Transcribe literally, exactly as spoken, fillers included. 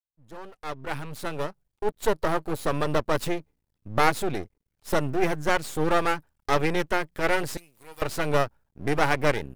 John अब्राहमसँग उच्च तहको सम्बन्धपछि बासुले सन् दुई हजार सोह्रमा अभिनेता करण सिंह ग्रोवरसँग विवाह गरिन्।